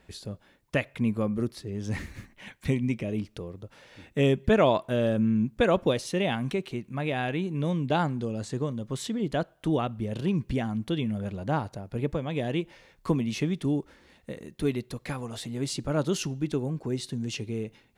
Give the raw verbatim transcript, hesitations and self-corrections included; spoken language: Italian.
questo tecnico abruzzese per indicare il tordo. Eh, però, ehm, però può essere anche che magari non dando la seconda possibilità tu abbia il rimpianto di non averla data, perché poi magari, come dicevi tu, eh, tu hai detto cavolo, se gli avessi parlato subito con questo invece che